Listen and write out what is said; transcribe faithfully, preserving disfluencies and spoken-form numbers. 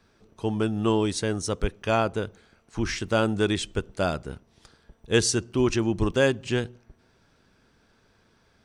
come noi senza peccata fusce tante rispettata. E se tu ci vu protegge,